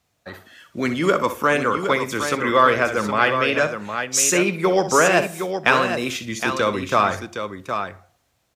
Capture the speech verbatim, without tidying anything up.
When you have a friend or acquaintance or somebody who already has their mind made up, save your breath. Alan Nation used to tell me, Ty.